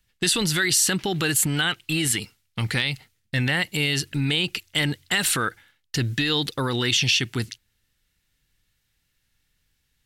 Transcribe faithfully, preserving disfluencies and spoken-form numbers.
This one's very simple, but it's not easy, okay? And that is make an effort to build a relationship with